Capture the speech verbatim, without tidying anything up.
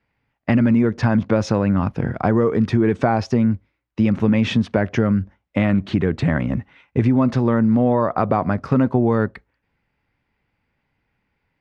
and I'm a New York Times bestselling author. I wrote Intuitive Fasting, The Inflammation Spectrum, and Ketotarian. If you want to learn more about my clinical work,